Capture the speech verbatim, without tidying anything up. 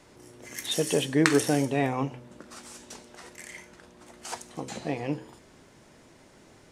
set this goober thing down on the pan.